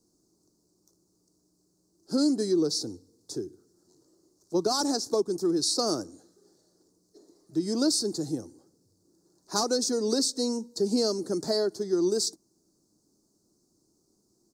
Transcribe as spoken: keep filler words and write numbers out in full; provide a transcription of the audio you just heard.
Whom do you listen to? Well, God has spoken through his Son. Do you listen to him? How does your listening to him compare to your listening